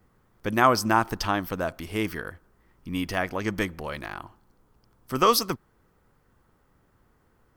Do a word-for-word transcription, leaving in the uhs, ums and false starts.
But now is not the time for that behavior. You need to act like a big boy now. For those of the